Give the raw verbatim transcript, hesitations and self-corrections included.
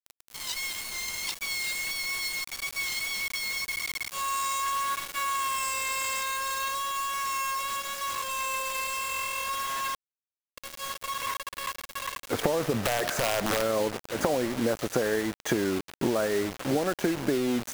As far as the backside weld, it's only necessary to lay one or two beads